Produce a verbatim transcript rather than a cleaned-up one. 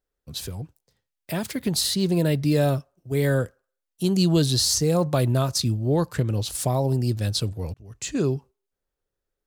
Let's film. After conceiving an idea where Indy was assailed by Nazi war criminals following the events of World War Two,